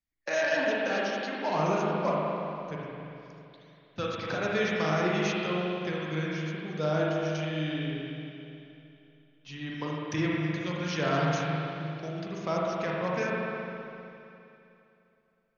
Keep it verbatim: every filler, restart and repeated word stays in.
É, depende de que forma elas concordam, entendeu? Tanto que cada vez mais estão tendo grandes dificuldades de, de manter muitas obras de arte por conta do fato de que a própria